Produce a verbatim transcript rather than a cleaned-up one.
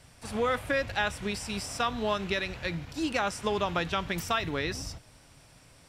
It's worth it as we see someone getting a giga slowdown by jumping sideways.